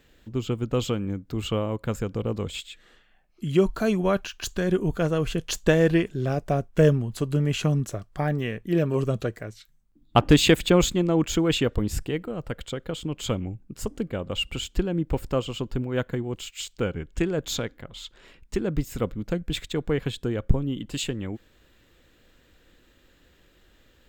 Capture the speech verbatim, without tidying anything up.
Duże wydarzenie, duża okazja do radości. Yokai Watch cztery ukazał się cztery lata temu, co do miesiąca. Panie, ile można czekać? A ty się wciąż nie nauczyłeś japońskiego, a tak czekasz? No czemu? Co ty gadasz? Przecież tyle mi powtarzasz o tym Yokai Watch cztery. Tyle czekasz. Tyle byś zrobił. Tak byś chciał pojechać do Japonii i ty się nie...